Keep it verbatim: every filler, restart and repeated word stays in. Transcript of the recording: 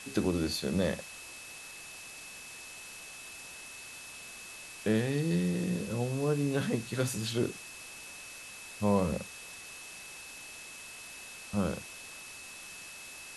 ってことですよね。ええー、あんまりない気がする。はい。はい。